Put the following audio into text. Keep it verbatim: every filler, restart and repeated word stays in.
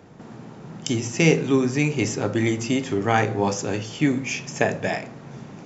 he said losing his ability to write was a huge setback